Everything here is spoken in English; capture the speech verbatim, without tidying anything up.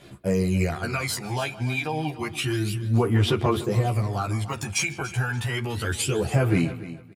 a, a nice light needle, which is what you're supposed to have in a lot of these, but the cheaper turntables are so heavy